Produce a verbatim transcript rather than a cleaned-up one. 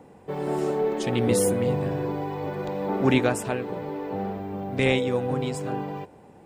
주님 믿습니다. 우리가 살고 내 영혼이 살고